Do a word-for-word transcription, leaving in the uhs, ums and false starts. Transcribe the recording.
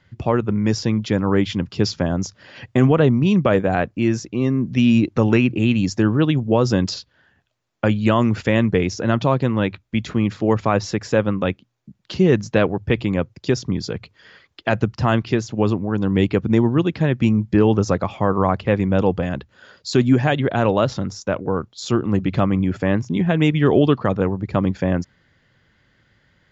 part of the missing generation of Kiss fans. And what I mean by that is in the the late eighties, there really wasn't a young fan base. And I'm talking like between four, five, six, seven, like kids that were picking up Kiss music. At the time, Kiss wasn't wearing their makeup, and they were really kind of being billed as like a hard rock, heavy metal band. So you had your adolescents that were certainly becoming new fans, and you had maybe your older crowd that were becoming fans.